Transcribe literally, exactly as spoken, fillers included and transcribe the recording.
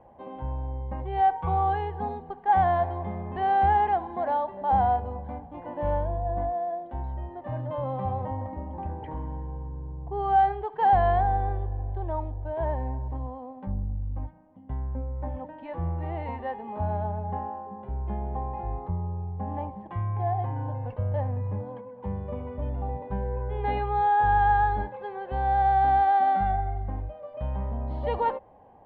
Se é, pois, um pecado ter amor ao fado, que Deus me perdoe. Quando canto não penso no que a vida é demais, nem sequer me pertenço, nem uma se me dá. Chego a